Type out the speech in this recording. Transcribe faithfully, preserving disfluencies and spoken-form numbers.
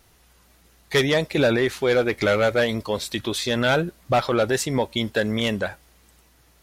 Querían que la ley fuera declarada inconstitucional bajo la Decimoquinta Enmienda.